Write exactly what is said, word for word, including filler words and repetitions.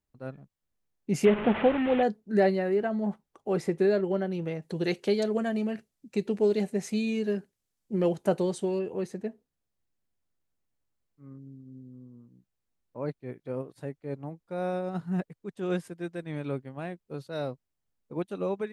Total. Y si a esta fórmula le añadiéramos O S T de algún anime, ¿tú crees que hay algún anime que tú podrías decir me gusta todo su O S T? Mm, Oye, que yo sé que nunca escucho ese tipo de anime, lo que más, o sea, escucho los openings